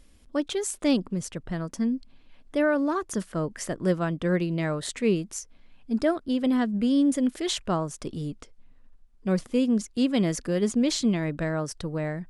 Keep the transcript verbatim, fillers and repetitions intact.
Why, just think, Mister Pendleton, there are lots of folks that live on dirty, narrow streets and don't even have beans and fish balls to eat, nor things even as good as missionary barrels to wear.